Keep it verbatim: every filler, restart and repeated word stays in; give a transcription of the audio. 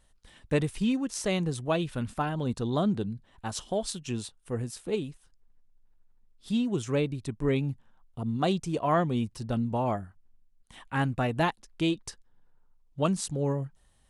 that if he would send his wife and family to London as hostages for his faith, he was ready to bring a mighty army to Dunbar, and by that gate once more